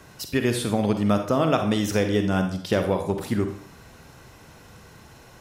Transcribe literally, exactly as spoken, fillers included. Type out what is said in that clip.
Inspirée ce vendredi matin, l'armée israélienne a indiqué avoir repris le